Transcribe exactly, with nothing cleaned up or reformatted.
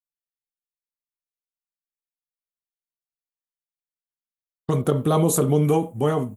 Contemplamos el mundo. Voy a